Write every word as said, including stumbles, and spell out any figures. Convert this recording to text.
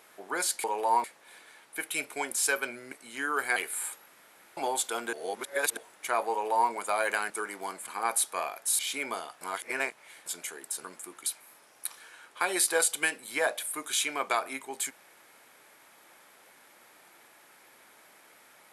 risk a long fifteen point seven year life. Almost undetectable. Traveled along with iodine thirty-one hotspots. Shima concentrates from Fukushima. Highest estimate yet, Fukushima about equal to